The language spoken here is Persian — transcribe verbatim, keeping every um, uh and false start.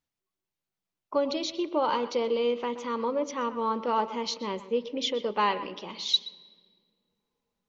گنجشکی با عجله و تمام توان به آتش نزدیک میشد و برمیگشت.